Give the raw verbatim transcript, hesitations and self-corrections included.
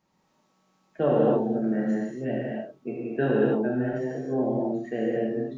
Though a mess, well, if though a mess alone said